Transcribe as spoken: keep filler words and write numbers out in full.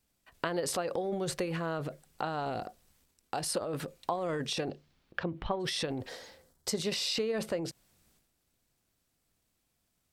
And it's like almost they have a, a sort of urge and compulsion to just share things.